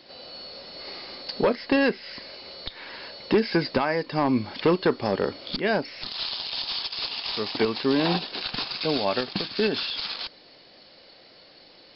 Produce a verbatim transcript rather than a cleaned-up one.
What's this? This is Diatom filter powder. Yes, for filtering the water for fish.